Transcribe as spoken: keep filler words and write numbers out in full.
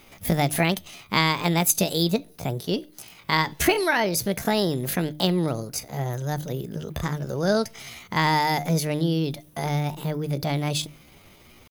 for that, Frank. Uh, and that's to Eden. Thank you. Uh, Primrose McLean from Emerald, a lovely little part of the world, uh, has renewed uh, with a donation